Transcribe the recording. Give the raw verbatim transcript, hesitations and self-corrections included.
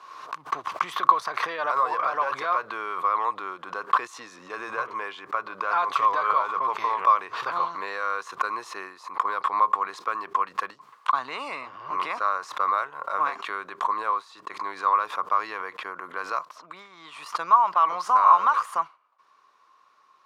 pour plus te consacrer à la ah non, à l'orga. Il n'y a pas de, vraiment de, de date précise. Il y a des dates, mais j'ai pas de date ah, encore euh, à proprement okay, parler. D'accord. Mais euh, cette année, c'est, c'est une première pour moi pour l'Espagne et pour l'Italie. Allez, mmh. ok. Donc ça, c'est pas mal. Avec ouais. euh, des premières aussi, Techno is Our Life à Paris avec euh, le Glazart. Oui, justement, parlons-en ça, en mars.